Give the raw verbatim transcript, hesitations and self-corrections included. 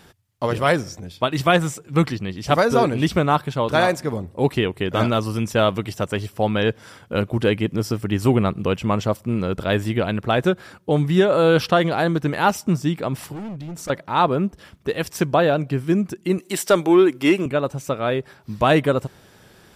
Aber ich weiß es nicht. Weil ich weiß es wirklich nicht. Ich habe äh, nicht. nicht mehr nachgeschaut. drei eins gewonnen. Okay, okay. Dann ja. also sind es ja wirklich tatsächlich formell äh, gute Ergebnisse für die sogenannten deutschen Mannschaften. Äh, drei Siege, eine Pleite. Und wir äh, steigen ein mit dem ersten Sieg am frühen Dienstagabend. Der F C Bayern gewinnt in Istanbul gegen Galatasaray bei Galatasaray.